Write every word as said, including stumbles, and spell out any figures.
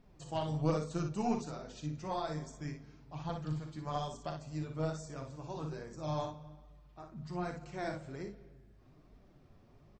Final words to her daughter as she drives the one hundred fifty miles back to university after the holidays are uh, drive carefully,